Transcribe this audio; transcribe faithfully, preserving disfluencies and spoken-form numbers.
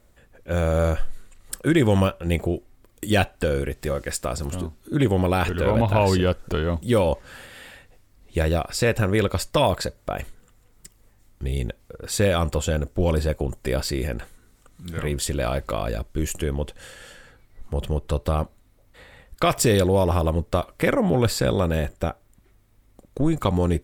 Öö, ydinvoima niin kuin jättöä yritti oikeastaan semmoista no. ydinvoimalähtöä. Ydinvoimahaun jättö, joo. Joo. Ja, ja se, että hän vilkasi taaksepäin, niin se antoi sen puoli sekuntia siihen joo. Reevesille aikaa ja pystyy, mutta mut, mut, tota, katse ei ollut alhaalla, mutta kerro mulle sellainen, että kuinka moni